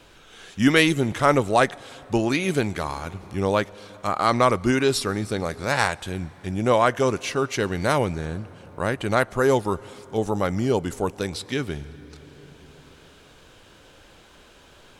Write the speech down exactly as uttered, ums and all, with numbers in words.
You may even kind of like believe in God, you know, like uh, I'm not a Buddhist or anything like that. And, and you know, I go to church every now and then, right? And I pray over, over my meal before Thanksgiving.